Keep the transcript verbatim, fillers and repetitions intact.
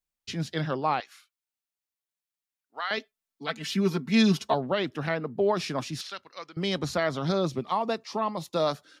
in her life, right? Like if she was abused or raped or had an abortion or she slept with other men besides her husband, all that trauma stuff